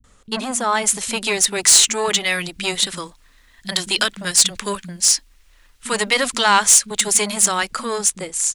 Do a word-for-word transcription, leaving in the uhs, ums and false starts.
In his eyes the figures were extraordinarily beautiful, and of the utmost importance, for the bit of glass which was in his eye caused this.